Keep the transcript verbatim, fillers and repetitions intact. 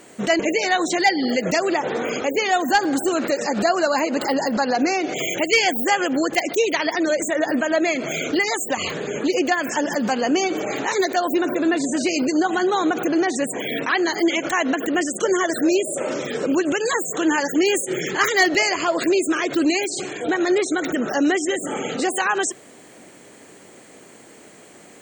ده هذه لو شلال الدولة، هذه لو ضرب صورة الدولة وهيبة البرلمان، هذه ضرب وتأكيد على أن رئيس البرلمان لا يصلح لإدارة البرلمان. احنا تو في مكتب المجلس الجديد نورمالمون مكتب المجلس عندنا انعقاد مكتب المجلس كل نهار خميس بالنص، كل نهار خميس. احنا البارحة وخميس ما عيطولناش، ما عملناش مكتب مجلس جا ساعة